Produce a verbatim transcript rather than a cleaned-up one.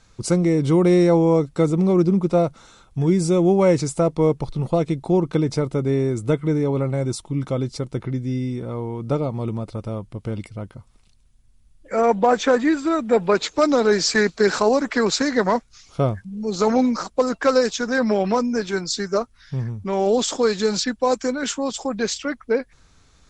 څنګه جوړې او که زموږ اوریدونکو ته مویز ووایي چې ستا په پښتونخوا کې کور کلی چرته دی، زده کړې دی اولنۍ د سکول کالج چرته کړي دي، او دغه معلومات راته په پیل کې راکړه. بادشاہ جی زه د بچپن راځي په خبر کې اوسېږم. ها زمون خپل کلی چې د مومن ایجنسی دا نو اوس خو ایجنسی پاتې نشو، اوس خو ډیسټریکټ دی.